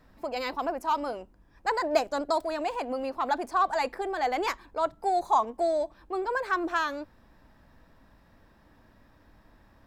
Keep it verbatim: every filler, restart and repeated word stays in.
ฝึกยังไงความรับผิดชอบมึงตั้งแต่เด็กจนโตกูยังไม่เห็นมึงมีความรับผิดชอบอะไรขึ้นมาเลยแล้วเนี่ยรถกูของกูมึงก็มาทำพัง